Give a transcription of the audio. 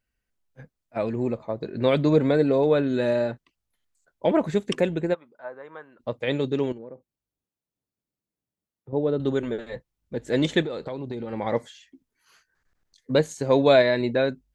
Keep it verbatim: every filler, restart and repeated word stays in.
اقوله لك حاضر. نوع الدوبرمان اللي هو ال... عمرك ما شفت كلب كده بيبقى دايما قاطعين له ديله من ورا؟ هو ده الدوبرمان. ما تسالنيش ليه بيقطعوا له ديله، انا ما اعرفش. بس هو يعني ده